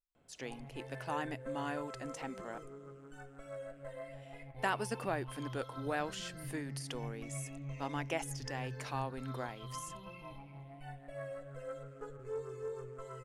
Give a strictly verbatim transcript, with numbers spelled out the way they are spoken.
stream keep the climate mild and temperate. That was a quote from the book Welsh Food Stories by my guest today, Carwyn Graves.